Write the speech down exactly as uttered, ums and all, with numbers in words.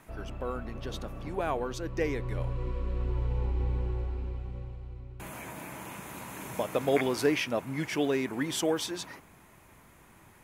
Burned in just a few hours a day ago. But the mobilization of mutual aid resources